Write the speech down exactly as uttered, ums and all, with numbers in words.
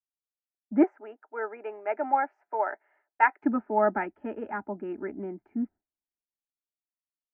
This week, we're reading Megamorphs four, Back to Before by K A Applegate, written in two